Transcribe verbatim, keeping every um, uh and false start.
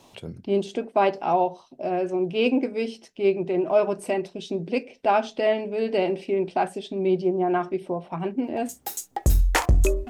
Stimmt. Die ein Stück weit auch äh, so ein Gegengewicht gegen den eurozentrischen Blick darstellen will, der in vielen klassischen Medien ja nach wie vor vorhanden ist.